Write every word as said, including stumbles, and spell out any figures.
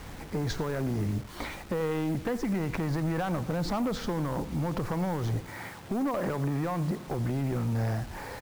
e i suoi allievi. E i pezzi che, che eseguiranno per ensemble sono molto famosi. Uno è Oblivion, Oblivion